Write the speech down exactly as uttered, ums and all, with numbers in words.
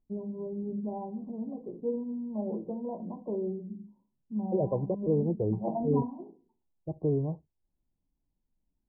Nhiều người nhìn vào như thế mà tự dưng nổi cơn lợn mắt từ mà. Tức là cũng chắc riêng đó chị, chắc riêng, chắc riêng á.